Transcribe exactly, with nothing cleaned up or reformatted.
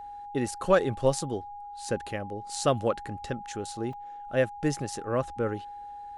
"It is quite impossible," said Campbell, somewhat contemptuously. "I have business at Rothbury."